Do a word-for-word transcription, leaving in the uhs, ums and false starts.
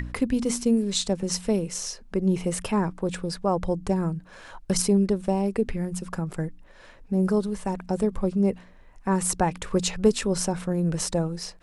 could be distinguished of his face, beneath his cap, which was well pulled down, assumed a vague appearance of comfort, mingled with that other poignant aspect which habitual suffering bestows.